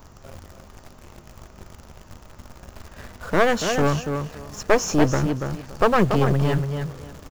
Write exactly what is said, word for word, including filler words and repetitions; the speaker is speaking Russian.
Хорошо. Спасибо. Помоги мне.